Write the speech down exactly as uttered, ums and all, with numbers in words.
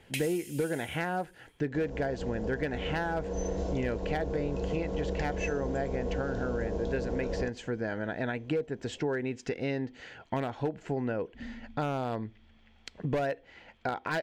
They, they're going to have the good guys win. They're going to have, you know, Cad Bane can't just capture Omega and turn her in. That doesn't make sense for them. And I, and I get that the story needs to end on a hopeful note. Um, but uh, I,